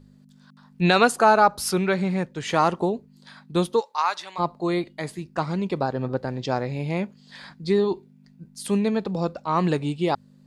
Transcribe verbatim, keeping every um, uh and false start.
नमस्कार, आप सुन रहे हैं तुषार को। दोस्तों, आज हम आपको एक ऐसी कहानी के बारे में बताने जा रहे हैं जो सुनने में तो बहुत आम लगेगी